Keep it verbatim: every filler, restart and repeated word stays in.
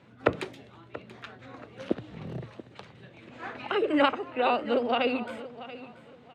I knocked out the light.